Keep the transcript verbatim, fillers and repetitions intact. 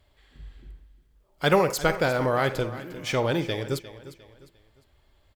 I don't expect that M R I to show anything at this point.